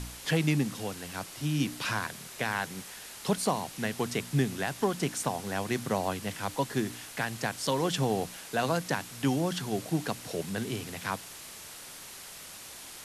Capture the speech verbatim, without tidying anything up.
เทรนนีหนึ่งคนนะครับที่ผ่านการทดสอบในโปรเจกต์หนึ่งและโปรเจกต์สองแล้วเรียบร้อยนะครับก็คือการจัดโซโล่โชว์แล้วก็จัดดูโอโชว์คู่กับผมนั่นเองนะครับ